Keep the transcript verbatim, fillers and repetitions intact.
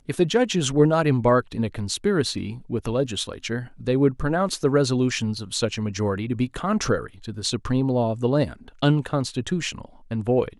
If the judges were not embarked in a conspiracy with the legislature, they would pronounce the resolutions of such a majority to be contrary to the supreme law of the land, unconstitutional, and void.